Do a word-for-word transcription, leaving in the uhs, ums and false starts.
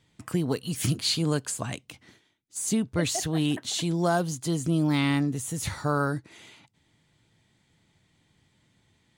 exactly what you think she looks like. Super sweet. She loves Disneyland. This is her.